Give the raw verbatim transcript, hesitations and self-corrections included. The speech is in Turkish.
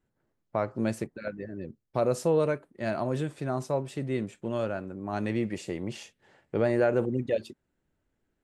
Farklı meslekler diye hani parası olarak yani amacın finansal bir şey değilmiş. Bunu öğrendim. Manevi bir şeymiş. Ve ben ileride bunu gerçek